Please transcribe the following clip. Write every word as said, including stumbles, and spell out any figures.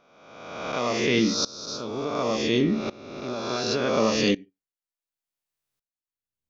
Calafell. Segur de Calafell i la platja de Calafell.